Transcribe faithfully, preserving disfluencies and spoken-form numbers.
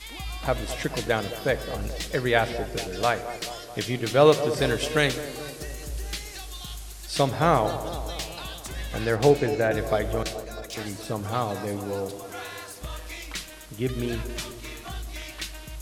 have this trickle-down effect on every aspect of their life. If you develop this inner strength somehow, and their hope is that if I join somehow they will give me